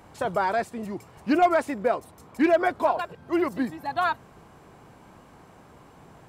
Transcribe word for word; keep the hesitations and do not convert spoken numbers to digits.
Except by arresting you. You know where seat belts. You don't make call. Who you be? Please, I don't have